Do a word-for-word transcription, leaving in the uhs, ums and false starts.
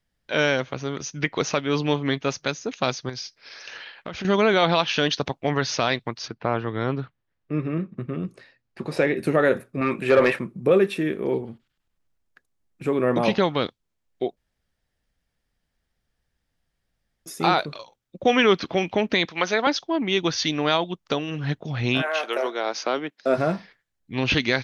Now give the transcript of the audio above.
É, fácil, se deco- saber os movimentos das peças é fácil, mas eu acho o jogo legal, relaxante, dá pra conversar enquanto você tá jogando. Uhum, uhum. Tu consegue. Tu joga hum, geralmente bullet ou jogo O que que é normal? o ban? o- Ah, Cinco. com um minuto, com, com tempo, mas é mais com um amigo, assim, não é algo tão recorrente Ah, de eu tá. jogar, sabe? Aham. Não cheguei a